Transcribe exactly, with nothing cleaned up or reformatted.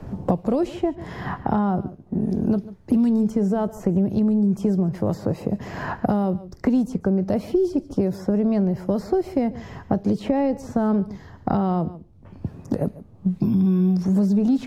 попроще, имманентизация или имманентизмом философии. Критика метафизики в современной философии отличается возвеличиванием